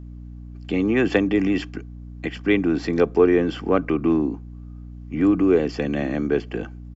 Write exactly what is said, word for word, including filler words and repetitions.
Can you scientists explain to Singaporeans what to do you do as an ambassador?